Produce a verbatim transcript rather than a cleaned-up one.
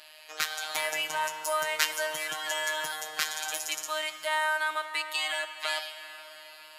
Every rock boy needs a little love. If you put it down, I'ma pick it up, up.